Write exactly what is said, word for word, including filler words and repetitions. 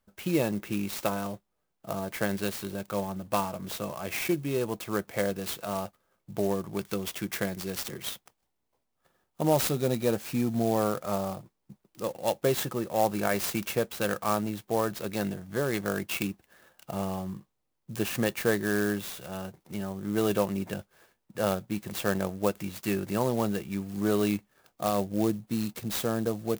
P N P style uh, transistors that go on the bottom. So I should be able to repair this uh, board with those two transistors. I'm also going to get a few more, uh, basically all the I C chips that are on these boards. Again, they're very, very cheap. Um, the Schmitt triggers, uh, you know, you really don't need to uh, be concerned of what these do. The only one that you really uh, would be concerned of what